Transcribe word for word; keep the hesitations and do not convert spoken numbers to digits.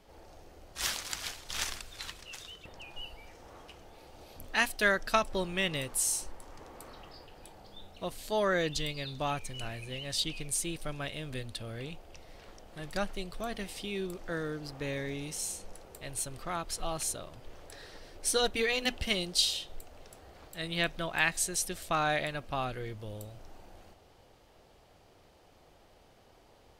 After a couple minutes of foraging and botanizing, as you can see from my inventory, I've gotten quite a few herbs, berries, and some crops also. So if you're in a pinch and you have no access to fire and a pottery bowl,